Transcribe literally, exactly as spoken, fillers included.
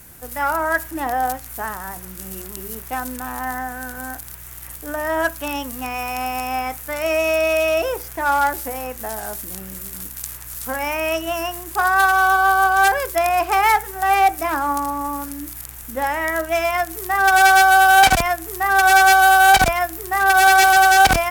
the darkness I knew from there, looking at the stars above me, praying for the heavenly dawn. There is no, is no